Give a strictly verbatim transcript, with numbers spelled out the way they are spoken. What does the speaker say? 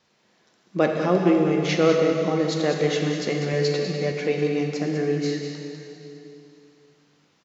But how do you ensure that all establishments invest in their training and salaries?